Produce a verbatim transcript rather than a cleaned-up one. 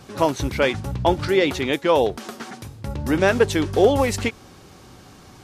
Concentrate on creating a goal. Remember to always keep